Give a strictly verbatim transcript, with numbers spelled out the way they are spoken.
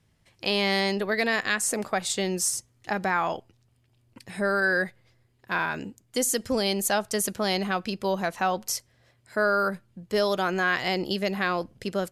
And we're going to ask some questions about her um, discipline, self-discipline, how people have helped her build on that, and even how people have